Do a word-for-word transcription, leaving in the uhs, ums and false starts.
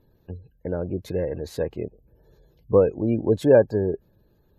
and I'll get to that in a second. But we, what you have to